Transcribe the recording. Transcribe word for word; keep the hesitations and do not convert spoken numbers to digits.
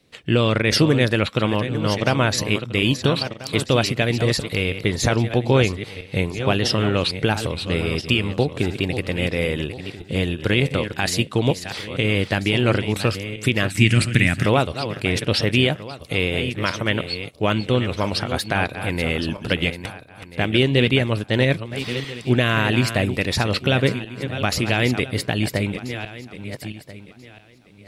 Los resúmenes de los cronogramas eh, de hitos, esto básicamente es eh, pensar un poco en, en cuáles son los plazos de tiempo que tiene que tener el, el proyecto, así como eh, también los recursos financieros preaprobados, que esto sería eh, más o menos cuánto nos vamos a gastar en el proyecto. También deberíamos de tener una lista de interesados clave. Básicamente esta lista de